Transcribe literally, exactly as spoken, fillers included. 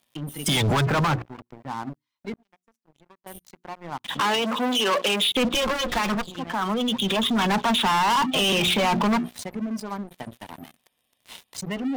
Si encuentra más. A ver, Julio, este pliego de cargos que acabamos de emitir la semana pasada eh, se da como...